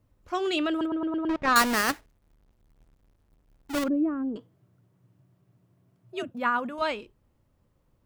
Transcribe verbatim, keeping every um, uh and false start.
พรุ่งนี้มันวันการนะดูหรือยังหยุดยาวด้วย